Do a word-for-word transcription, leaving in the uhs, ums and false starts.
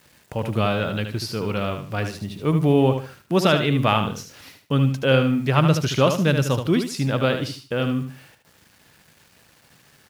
Portugal an der Küste oder weiß ich nicht, irgendwo, wo es halt eben warm ist. Und ähm, wir haben das beschlossen, werden das auch durchziehen, aber ich, ähm,